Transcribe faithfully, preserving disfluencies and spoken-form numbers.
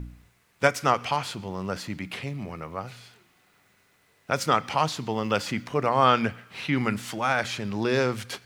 That's not possible unless he became one of us. That's not possible unless he put on human flesh and lived